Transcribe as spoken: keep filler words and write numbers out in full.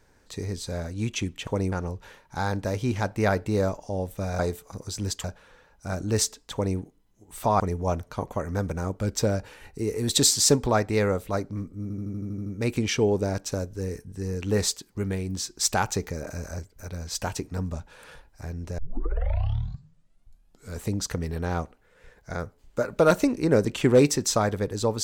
to his uh, YouTube channel, and uh, he had the idea of uh, it was list uh, list twenty-five, twenty-one, can't quite remember now, but uh, it, it was just a simple idea of like m- making sure that uh, the the list remains static at, at, at a static number, and uh, uh, things come in and out. Uh, but but I think, you know, the curated side of it is obviously